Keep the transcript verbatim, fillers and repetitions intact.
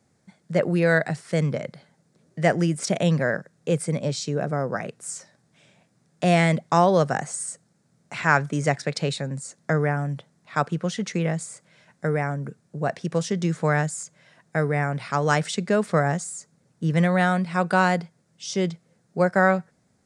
that we are offended, that leads to anger, it's an issue of our rights. And all of us have these expectations around how people should treat us, around what people should do for us, around how life should go for us, even around how God should work our